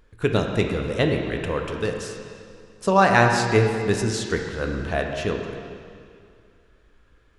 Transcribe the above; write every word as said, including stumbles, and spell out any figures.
I could not think of any retort to this, so I asked if Missus Strickland had children.